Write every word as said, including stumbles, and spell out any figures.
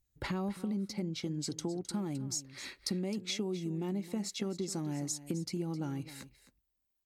powerful intentions at all times to make sure you manifest your desires into your life.